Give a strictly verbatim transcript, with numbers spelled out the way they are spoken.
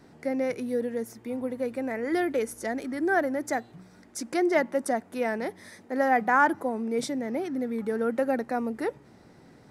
ചിക്കൻ്റെ ഈ ഒരു റെസിപ്പിയും കൂടി കഴിക്കാൻ നല്ലൊരു ടേസ്റ്റാണ്. ഇതെന്ന് പറയുന്നത് ച ചിക്കൻ ചേർത്ത ചക്കയാണ്. നല്ല ഡാർക്ക് കോമ്പിനേഷൻ തന്നെ. ഇതിന് വീഡിയോയിലോട്ട് കിടക്കാം നമുക്ക്.